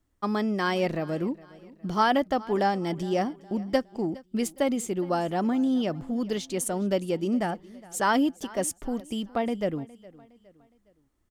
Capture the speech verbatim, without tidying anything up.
ವಾಮನ್ ನಾಯರ್‌ರವರು ಭಾರತಪುಳ ನದಿಯ ಉದ್ದಕ್ಕೂ ವಿಸ್ತರಿಸಿರುವ ರಮಣೀಯ ಭೂದೃಶ್ಯ ಸೌಂದರ್ಯದಿಂದ ಸಾಹಿತ್ಯಿಕ ಸ್ಫೂರ್ತಿ ಪಡೆದರು.